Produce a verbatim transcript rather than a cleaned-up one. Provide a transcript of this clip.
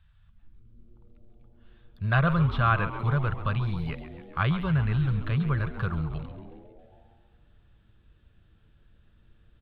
நரவஞ்சாரர் குரவர் பரியைய ஐவன நெல்லும் கைவளர் கரும்பும்